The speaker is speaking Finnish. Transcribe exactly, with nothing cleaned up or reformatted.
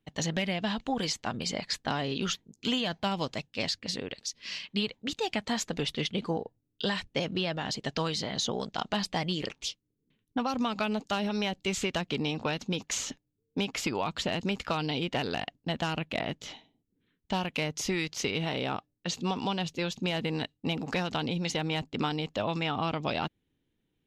että se menee vähän puristamiseksi tai just liian tavoitekeskeisyydeksi, niin mitenkä tästä pystyisi niinku lähteä viemään sitä toiseen suuntaan, päästään irti? No varmaan kannattaa ihan miettiä sitäkin, niin kuin, että miksi, miksi juoksee, että mitkä on ne itselle ne tärkeät, tärkeät syyt siihen. Ja sitten monesti just mietin, niin kuin kehotan ihmisiä miettimään niiden omia arvoja.